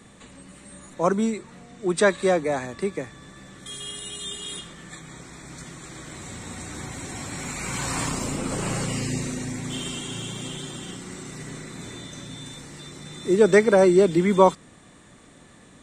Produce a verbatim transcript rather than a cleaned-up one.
और भी ऊंचा किया गया है। ठीक है, ये जो देख रहे हैं ये डीबी बॉक्स